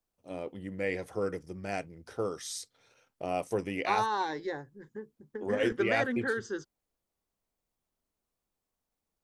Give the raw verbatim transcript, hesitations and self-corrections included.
Uh, you may have heard of the Madden curse uh, for the ah, yeah, right. The, the Madden curse is